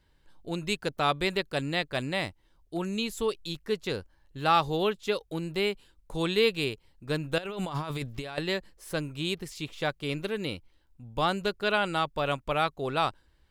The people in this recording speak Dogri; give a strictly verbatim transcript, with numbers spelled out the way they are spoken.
उं'दी कताबें दे कन्नै-कन्नै उन्नी सौ इक च लाहौर च उं'दे खोले गे गंधर्व महाविद्यालय संगीत शिक्षा केंद्र ने बंद घराना परंपरा कोला